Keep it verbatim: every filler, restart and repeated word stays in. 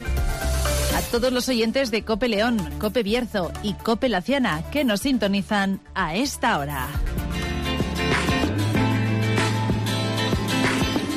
A todos los oyentes de COPE León, COPE Bierzo y COPE Laciana que nos sintonizan a esta hora.